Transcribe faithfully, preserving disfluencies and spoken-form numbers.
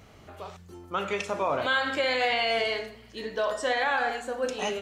Ma anche il sapore. Ma anche il dolce, cioè, ah, i sapori. Eh.